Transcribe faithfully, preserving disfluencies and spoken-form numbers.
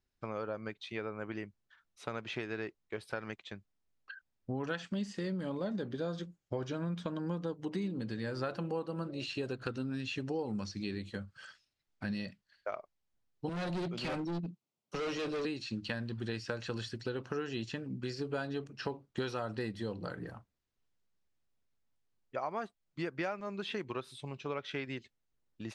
sana öğrenmek için ya da ne bileyim sana bir şeyleri göstermek için. Uğraşmayı sevmiyorlar da birazcık hocanın tanımı da bu değil midir ya? Zaten bu adamın işi ya da kadının işi bu olması gerekiyor. Hani Ya bunlar gelip ünivers- kendi projeleri için, kendi bireysel çalıştıkları proje için bizi bence çok göz ardı ediyorlar ya. ya ama bir, bir yandan da şey burası sonuç olarak şey değil.